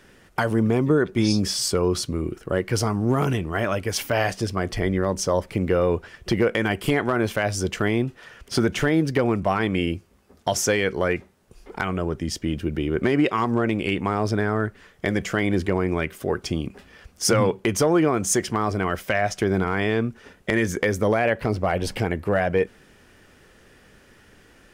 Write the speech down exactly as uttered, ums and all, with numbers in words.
I remember it being so smooth, right? Because I'm running, right? Like as fast as my ten-year-old self can go to go. And I can't run as fast as a train. So the train's going by me. I'll say it like, I don't know what these speeds would be, but maybe I'm running eight miles an hour and the train is going like fourteen. So mm-hmm. it's only going six miles an hour faster than I am. And as, as the ladder comes by, I just kind of grab it